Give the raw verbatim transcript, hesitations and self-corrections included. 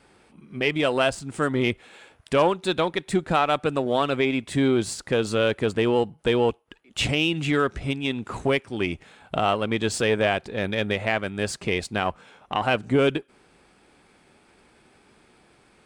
maybe a lesson for me. Don't uh, don't get too caught up in the one of eighty-twos because uh, because they will they will change your opinion quickly. Uh, let me just say that, and and they have in this case. Now I'll have good